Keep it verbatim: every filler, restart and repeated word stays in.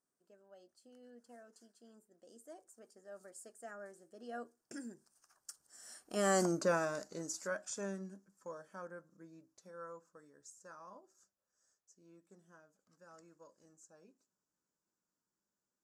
I give away two Tarot Teachings, the basics, which is over six hours of video. And uh, instruction for how to read tarot for yourself, so you can have valuable insight.